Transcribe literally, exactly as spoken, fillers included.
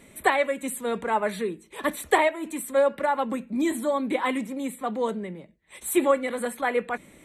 Отстаивайте свое право жить. Отстаивайте свое право быть не зомби, а людьми свободными. Сегодня разослали по...